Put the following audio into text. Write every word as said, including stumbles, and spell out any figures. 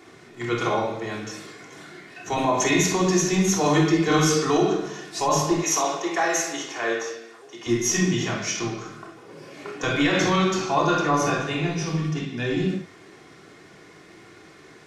übertragen werden. Vom Adventsgottesdienst war heute die große Blog fast die gesamte Geistlichkeit, die geht ziemlich am Stück. Der Berthold hadert ja seit längerem schon mit den Knien.